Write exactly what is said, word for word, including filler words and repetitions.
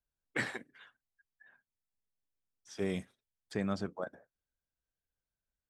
Sí, sí, no se puede.